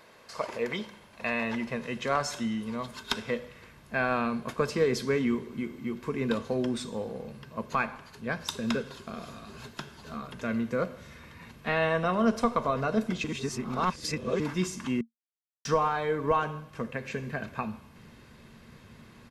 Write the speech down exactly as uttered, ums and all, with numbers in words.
It's quite heavy, and you can adjust the you know the head. Um, of course, here is where you, you, you put in the hose or a pipe, yeah, standard uh, uh, diameter. And I want to talk about another feature, which is this is dry run protection kind of pump.